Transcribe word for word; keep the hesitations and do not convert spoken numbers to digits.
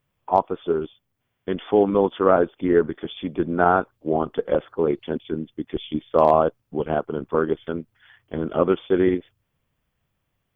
officers in full militarized gear because she did not want to escalate tensions, because she saw it, what happened in Ferguson and in other cities.